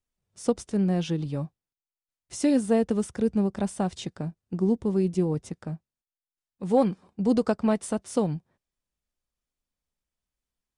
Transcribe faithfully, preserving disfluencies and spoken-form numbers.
Собственное жилье. Все из-за этого скрытного красавчика, глупого идиотика. Вон, буду как мать с отцом.